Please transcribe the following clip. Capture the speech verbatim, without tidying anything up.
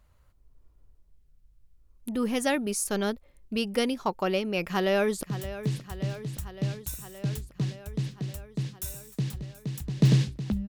দুহেজাৰ বিছ চনত বিজ্ঞানীসকলে মেঘালয়ৰ